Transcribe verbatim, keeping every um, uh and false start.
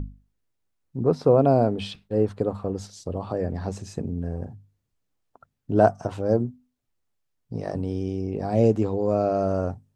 بص، هو انا مش شايف كده خالص الصراحة. يعني حاسس ان لا، فاهم؟ يعني عادي. هو